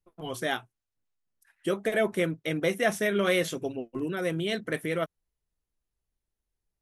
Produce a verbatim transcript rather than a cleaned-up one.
O sea, yo creo que en, en vez de hacerlo eso como luna de miel, prefiero